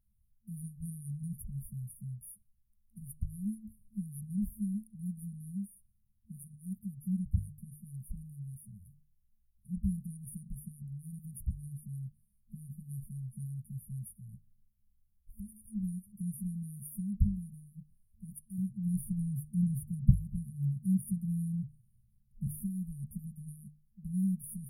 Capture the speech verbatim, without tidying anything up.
Instagram,